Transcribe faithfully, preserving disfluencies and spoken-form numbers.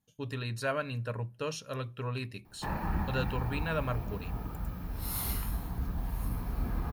utilitzaven interruptors electrolítics o de turbina de mercuri.